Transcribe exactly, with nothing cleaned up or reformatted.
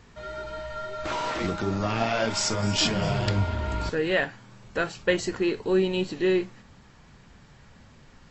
Look alive, sunshine. So yeah, that's basically all you need to do.